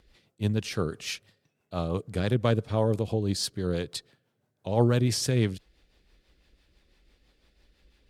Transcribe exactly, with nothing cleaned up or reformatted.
in the church, uh, guided by the power of the Holy Spirit, already saved.